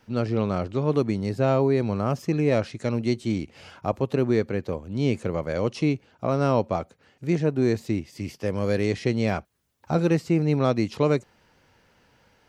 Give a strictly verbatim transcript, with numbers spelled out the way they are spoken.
Množil náš dlhodobý nezáujem o násilie a šikanu detí a potrebuje preto nie krvavé oči, ale naopak, vyžaduje si systémové riešenia. Agresívny mladý človek